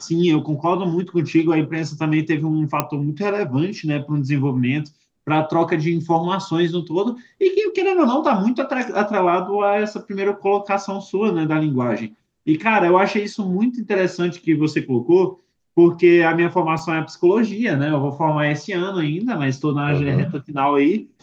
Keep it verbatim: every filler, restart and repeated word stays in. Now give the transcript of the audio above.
Sim, eu concordo muito contigo. A imprensa também teve um fator muito relevante, né, para o desenvolvimento, para a troca de informações no todo, e que, querendo ou não, está muito atrelado a essa primeira colocação sua, né, da linguagem. E, cara, eu achei isso muito interessante que você colocou, porque a minha formação é a psicologia, né? Eu vou formar esse ano ainda, mas estou na uhum. reta final aí.